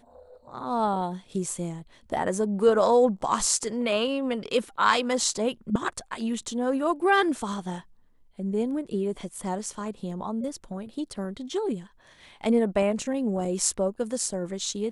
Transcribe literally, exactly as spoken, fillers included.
"Ah," he said, "that is a good old Boston name, and if I mistake not, I used to know your grandfather." And then when Edith had satisfied him on this point, he turned to Julia, and in a bantering way spoke of the service she had